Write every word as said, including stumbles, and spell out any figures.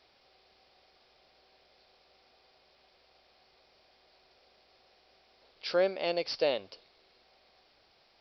Trim and extend.